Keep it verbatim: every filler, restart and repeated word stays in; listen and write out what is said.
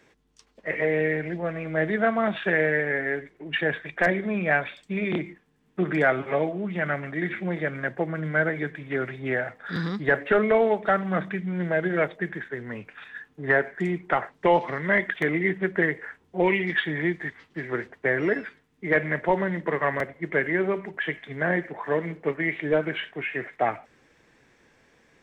Ε, λοιπόν, η ημερίδα μας ε, ουσιαστικά είναι η αρχή του διαλόγου για να μιλήσουμε για την επόμενη μέρα για τη γεωργία. Mm-hmm. Για ποιο λόγο κάνουμε αυτή την ημερίδα αυτή τη στιγμή? Γιατί ταυτόχρονα εξελίσσεται όλη η συζήτηση στις Βρυξέλλες για την επόμενη προγραμματική περίοδο που ξεκινάει του χρόνου το δύο χιλιάδες είκοσι επτά.